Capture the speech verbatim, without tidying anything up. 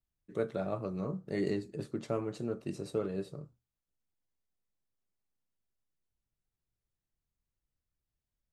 tipo de trabajos, ¿no? He, he- he escuchado muchas noticias sobre eso.